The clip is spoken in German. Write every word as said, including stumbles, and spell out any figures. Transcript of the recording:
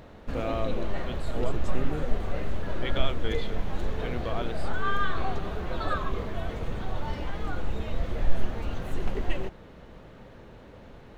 Ja, welche Themen? Egal welche. Wir können über alles.